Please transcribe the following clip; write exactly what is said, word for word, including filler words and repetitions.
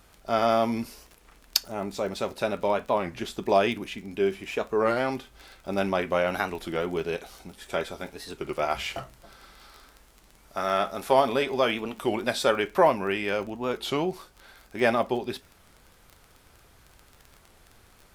Um, and save myself a tenner by buying just the blade, which you can do if you shop around, and then made my own handle to go with it. In this case I think this is a bit of ash. Uh, and finally, although you wouldn't call it necessarily a primary uh, woodwork tool, again I bought this